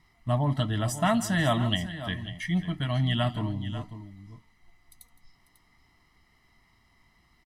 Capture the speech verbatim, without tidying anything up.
La volta della stanza è a lunette, cinque per ogni lato lungo.